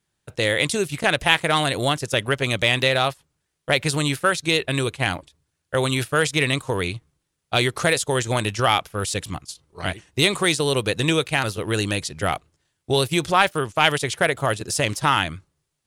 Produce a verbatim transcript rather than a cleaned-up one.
there. And two, if you kind of pack it all in at once, it's like ripping a Band-Aid off, right? Because when you first get a new account or when you first get an inquiry, uh, your credit score is going to drop for six months. Right. right. The inquiry is a little bit. The new account is what really makes it drop. Well, if you apply for five or six credit cards at the same time,